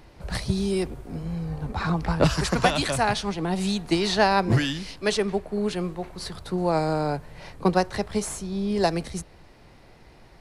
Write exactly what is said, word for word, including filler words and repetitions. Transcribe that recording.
Prix, bah, bah, je peux pas dire que ça a changé ma vie déjà, mais, oui. mais j'aime beaucoup, j'aime beaucoup surtout euh, qu'on doit être très précis, la maîtrise